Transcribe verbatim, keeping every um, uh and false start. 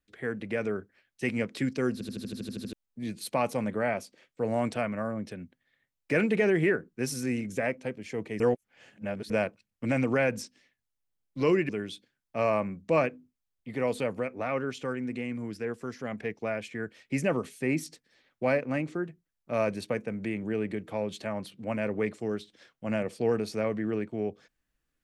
paired together, taking up two thirds of spots on the grass for a long time in Arlington. Get them together here. This is the exact type of showcase. Now there's that. And then the Reds loaded others. Um, but you could also have Rhett Lauder starting the game, who was their first round pick last year. He's never faced Wyatt Langford, uh, despite them being really good college talents, one out of Wake Forest, one out of Florida. So that would be really cool.